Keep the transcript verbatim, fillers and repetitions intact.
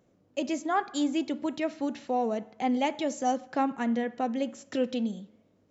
It is not easy to put your foot forward and let yourself come under public scrutiny.